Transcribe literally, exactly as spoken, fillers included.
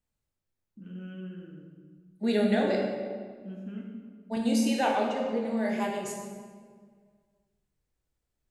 We don't know it. When you see the entrepreneur having s